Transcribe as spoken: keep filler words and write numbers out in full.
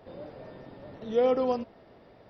ఏడు వందల